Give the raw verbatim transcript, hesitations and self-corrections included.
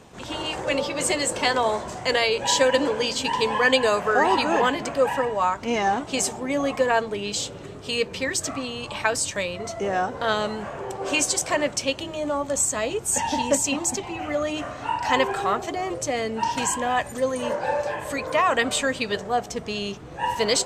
He, when he was in his kennel and I showed him the leash, he came running over. Oh, he good. wanted to go for a walk. Yeah. He's really good on leash. He appears to be house trained. Yeah. Um, he's just kind of taking in all the sights. He seems to be really kind of confident, and he's not really freaked out. I'm sure he would love to be finished.